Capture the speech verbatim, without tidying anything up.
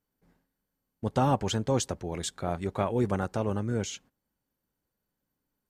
Mutta Aapusen toista puoliskaa, joka oivana talona myös